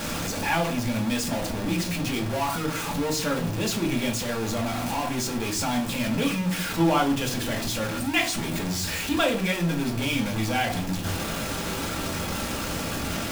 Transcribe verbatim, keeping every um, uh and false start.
is out. He's going to miss multiple weeks. P J Walker will start this week against Arizona. Obviously, they signed Cam Newton, who I would just expect to start next week, because he might even get into this game if he's active.